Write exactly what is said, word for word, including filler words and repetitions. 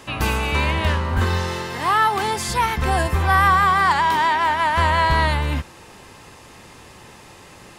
I wish I could fly.